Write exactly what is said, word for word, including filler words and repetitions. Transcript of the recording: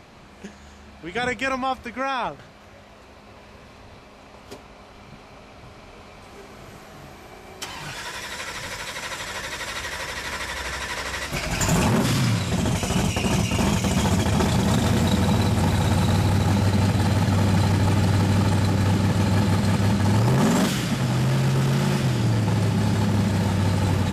We gotta get him off the ground.